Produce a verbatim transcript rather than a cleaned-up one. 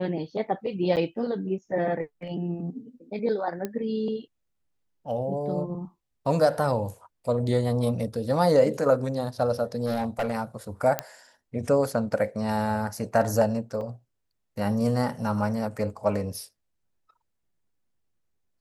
Indonesia, tapi dia itu lebih sering di luar negeri Oh, gitu. aku nggak tahu kalau dia nyanyiin itu. Cuma ya itu lagunya salah satunya yang paling aku suka itu soundtracknya si Tarzan itu. Nyanyinya namanya Phil Collins.